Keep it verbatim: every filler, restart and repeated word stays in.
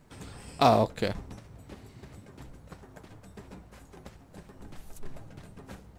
Ah, okay.